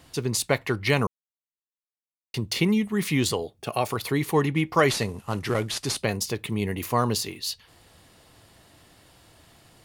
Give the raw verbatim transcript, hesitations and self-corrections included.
of Inspector General. Continued refusal to offer three forty B pricing on drugs dispensed at community pharmacies.